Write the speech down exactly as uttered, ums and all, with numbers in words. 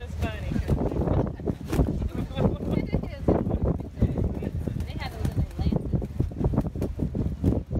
That's funny. It is. They had those in Atlanta.